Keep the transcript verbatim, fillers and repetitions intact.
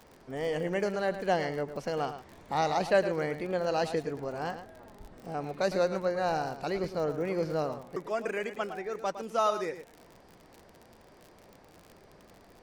எனக்கு முன்னாடி வந்தாலும் எடுத்துட்டாங்க எங்கள் பசங்களாம். நான் லாஸ்ட்டாக எடுத்துகிட்டு போகிறேன், எங்கள் டீமில் இருந்தால் லாஸ்ட் எடுத்துகிட்டு போகிறேன். முக்காசி வந்து பார்த்தீங்கன்னா தலை கொஸ்டின் தான் வரும், டோனி கொஸ்டின் தான் வரும். கவுண்டர் ரெடி பண்ணுறதுக்கு ஒரு பத்து நிமிஷம் ஆகுது.